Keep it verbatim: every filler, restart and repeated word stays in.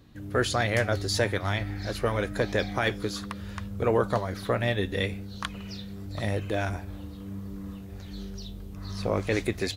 First line here, not the second line. That's where I'm going to cut that pipe because I'm going to work on my front end today. And uh, so I got to get this